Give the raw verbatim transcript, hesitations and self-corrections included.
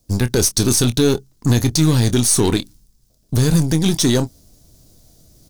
എന്റെ test result negative ആയതിൽ sorry. വേറെ എന്തെങ്കിലും ചെയ്യാം.